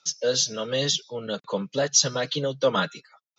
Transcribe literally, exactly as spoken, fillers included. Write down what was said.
És només una complexa màquina automàtica.